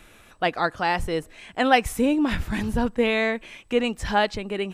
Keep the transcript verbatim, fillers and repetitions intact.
like our classes, and like seeing my friends out there getting touched and getting